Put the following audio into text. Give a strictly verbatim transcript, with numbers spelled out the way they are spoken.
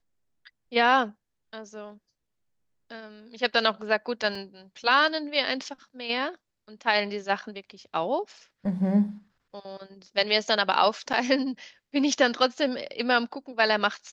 Ja, also ähm, ich habe dann auch gesagt, gut, dann planen wir einfach mehr und teilen die Sachen wirklich auf. Mhm. Und wenn wir es dann aber aufteilen, bin ich dann trotzdem immer am gucken, weil er macht